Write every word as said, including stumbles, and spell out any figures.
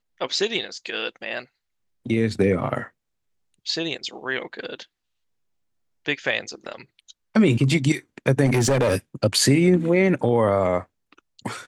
Obsidian is good, man. Yes, they are. Obsidian's real good. Big fans of them. I mean, could you get, I think, is that a Obsidian win or uh